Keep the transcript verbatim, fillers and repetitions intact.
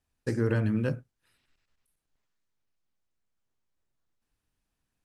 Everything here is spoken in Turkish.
öğrenimde.